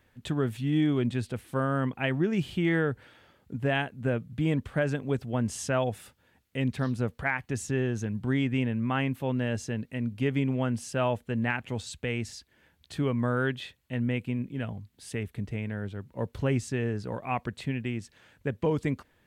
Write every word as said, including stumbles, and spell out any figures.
to review and just affirm, I really hear that the being present with oneself in terms of practices and breathing and mindfulness and, and giving oneself the natural space to emerge and making, you know, safe containers or, or places or opportunities that both inc-